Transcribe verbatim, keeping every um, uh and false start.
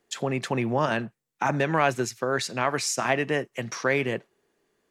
twenty twenty-one, I memorized this verse and I recited it and prayed it